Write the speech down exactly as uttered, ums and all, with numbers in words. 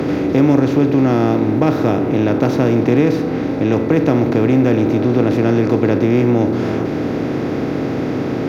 Hemos resuelto una baja en la tasa de interés en los préstamos que brinda el Instituto Nacional del Cooperativismo